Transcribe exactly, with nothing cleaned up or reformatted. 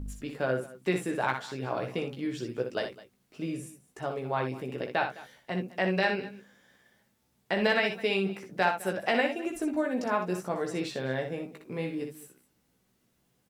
because this is actually how I think usually, but like, please tell me why you think it like that. And and then and then I think that's a, and I think it's important to have this conversation, and I think maybe it's